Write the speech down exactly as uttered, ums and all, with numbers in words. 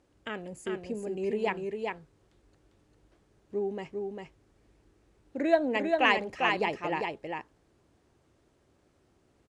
อ่านหนังสือพิมพ์วันนี้หรือยังรู้ไหมรู้ไหมเรื่องนั้นกลายเป็นข่าวใหญ่ไปละ